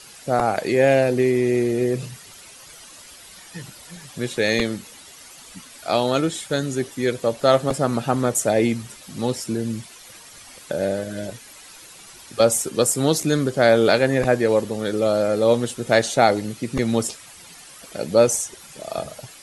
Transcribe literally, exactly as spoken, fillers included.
فيا ليل. مش يعني او ملوش فانز كتير. طب تعرف مثلا محمد سعيد؟ مسلم. آه بس بس مسلم بتاع الاغاني الهاديه برضه، اللي اللي هو مش بتاع الشعبي، ان في اتنين مسلم بس.